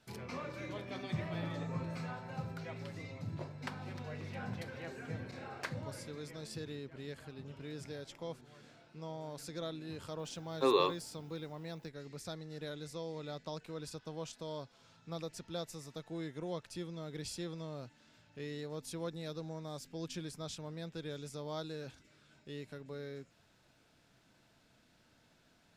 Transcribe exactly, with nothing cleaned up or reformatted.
Только ноги появились. После выездной серии приехали, не привезли очков, но сыграли хороший матч Hello. с Борисом. Были моменты, как бы сами не реализовывали, отталкивались от того, что надо цепляться за такую игру, активную, агрессивную. И вот сегодня, я думаю, у нас получились наши моменты, реализовали. И как бы